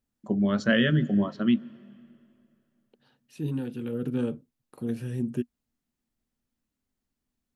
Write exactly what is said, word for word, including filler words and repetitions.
cómo vas a ella ni cómo vas a mí. Sí, no, yo la verdad, con esa gente